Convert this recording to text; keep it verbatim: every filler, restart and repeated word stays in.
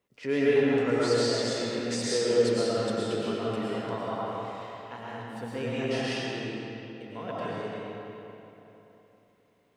During the process, you experience moments which you might not get by, and for me, actually, in my opinion,